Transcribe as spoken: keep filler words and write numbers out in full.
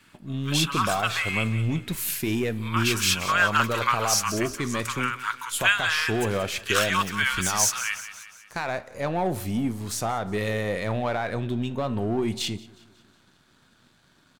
muito baixa, mas muito feia mesmo. Ela manda ela calar a boca e mete um sua cachorra, eu acho que é, no, no final. Cara, é um ao vivo, sabe? É, é um horário, é um domingo à noite.